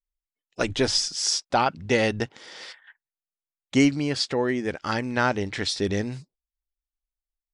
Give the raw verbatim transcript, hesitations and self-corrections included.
Like, just stopped dead, gave me a story that I'm not interested in,